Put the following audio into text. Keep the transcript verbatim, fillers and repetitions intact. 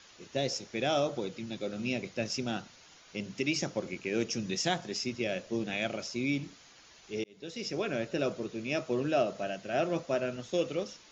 está desesperado porque tiene una economía que está encima en trizas porque quedó hecho un desastre Siria después de una guerra civil. Eh, entonces dice, bueno, esta es la oportunidad por un lado para traerlos para nosotros